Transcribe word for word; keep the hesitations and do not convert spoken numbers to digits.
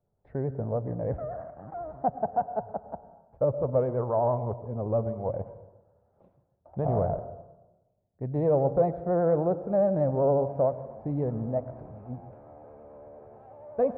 truth and love your neighbor. Tell somebody they're wrong in a loving way. Anyway. Right. Good deal. Well, thanks for listening, and we'll talk to you next week. Thanks.